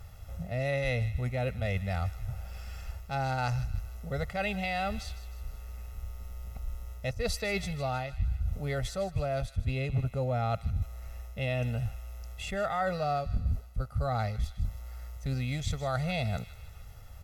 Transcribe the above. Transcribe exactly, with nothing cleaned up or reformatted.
Hey, we got it made now. Uh, we're the Cunninghams. At this stage in life, we are so blessed to be able to go out and share our love for Christ through the use of our hand.